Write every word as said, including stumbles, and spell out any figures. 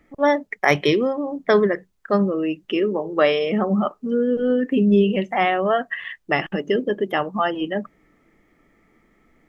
Á, tại kiểu tôi là con người kiểu bộn bề không hợp với thiên nhiên hay sao á, mà hồi trước tôi trồng hoa gì nó